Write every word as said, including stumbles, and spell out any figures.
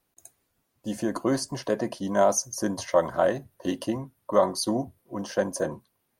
Die vier größten Städte Chinas sind Shanghai, Peking, Guangzhou und Shenzhen.